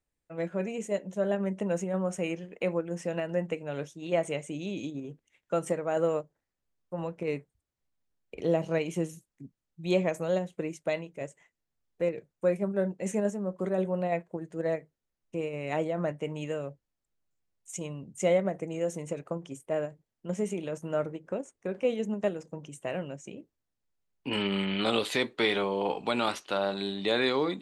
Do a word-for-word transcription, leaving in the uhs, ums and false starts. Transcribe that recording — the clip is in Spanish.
A lo mejor y se solamente nos íbamos a ir evolucionando en tecnologías y así, y conservado como que las raíces viejas, ¿no? Las prehispánicas. Pero, por ejemplo, es que no se me ocurre alguna cultura que haya mantenido sin, se haya mantenido sin ser conquistada. No sé si los nórdicos, creo que ellos nunca los conquistaron, ¿o sí? Mm, no lo sé, pero bueno, hasta el día de hoy